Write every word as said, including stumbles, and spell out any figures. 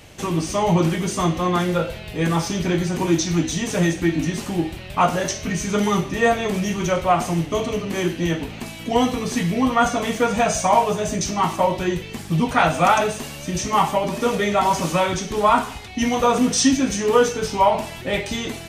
Introdução, Rodrigo Santana ainda eh, na sua entrevista coletiva disse a respeito disso, que o Atlético precisa manter, né, o nível de atuação tanto no primeiro tempo quanto no segundo, mas também fez ressalvas, né, sentindo uma falta aí do Casares, sentindo uma falta também da nossa zaga titular. E uma das notícias de hoje, pessoal, é que